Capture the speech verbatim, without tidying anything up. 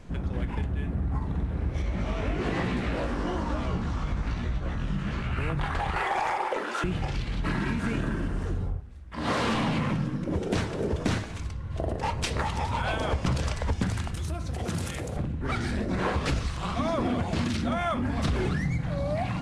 The collected did. See? Easy.